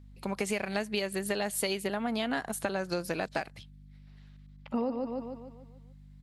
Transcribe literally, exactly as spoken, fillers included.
como que cierran las vías desde las seis de la mañana hasta las dos de la tarde. Oh,